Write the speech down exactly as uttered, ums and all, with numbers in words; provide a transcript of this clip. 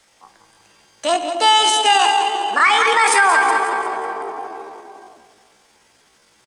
徹底して参りましょう。